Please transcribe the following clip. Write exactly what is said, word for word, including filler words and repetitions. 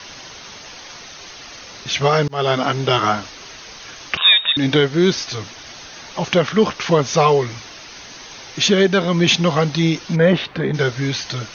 Ich war einmal ein anderer. In der Wüste, auf der Flucht vor Saul. Ich erinnere mich noch an die Nächte in der Wüste.